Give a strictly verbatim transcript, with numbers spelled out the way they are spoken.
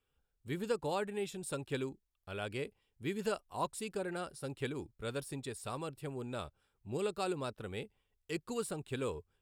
వివిధ కోఆర్డినేషన్ సంఖ్యలు, అలాగే వివిధ ఆక్సీకరణ సంఖ్యలు ప్రదర్శించే సామర్థ్యం ఉన్న మూలకాలు మాత్రమే ఎక్కువ సంఖ్యలో